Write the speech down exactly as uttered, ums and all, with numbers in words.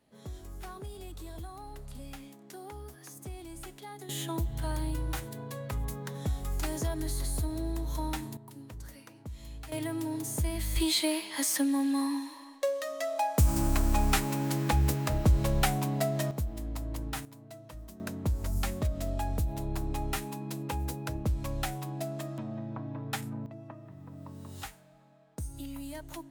Parmi les guirlandes, les toasts et les éclats de champagne, deux hommes se sont rencontrés et le monde s'est figé à ce moment. Il lui a proposé